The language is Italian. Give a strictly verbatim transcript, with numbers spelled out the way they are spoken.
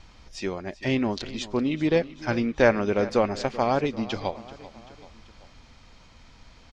È inoltre disponibile all'interno della zona safari di Johor.